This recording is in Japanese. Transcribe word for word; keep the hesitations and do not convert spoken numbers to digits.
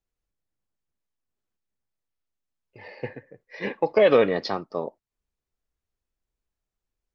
北海道にはちゃんと